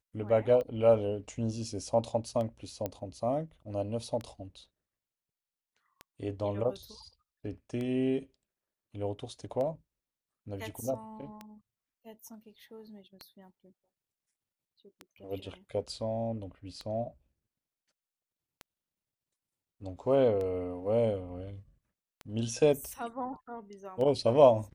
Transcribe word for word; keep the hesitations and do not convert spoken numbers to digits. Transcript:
Le Ouais. baga, là, le Tunisie, c'est cent trente-cinq plus cent trente-cinq. On a neuf cent trente. Et Et dans le l'autre, retour? c'était. Et le retour, c'était quoi? On avait dit combien à peu près? quatre cents, quatre cents quelque chose, mais je me souviens plus. J'ai oublié de On va dire calculer. quatre cents, donc huit cents. Donc ouais, euh, ouais, ouais. mille sept. Ça va encore, Oh, bizarrement. ça va, hein.